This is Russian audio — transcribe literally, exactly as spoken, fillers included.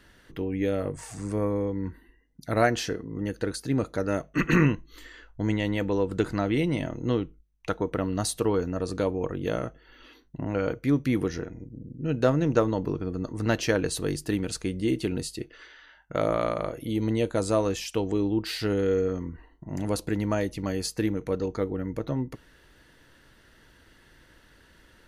То я в... раньше в некоторых стримах, когда у меня не было вдохновения, ну, такой прям настроя на разговор, я э, пил пиво же. Ну, давным-давно было, когда в начале своей стримерской деятельности. Э, и мне казалось, что вы лучше воспринимаете мои стримы под алкоголем. Потом...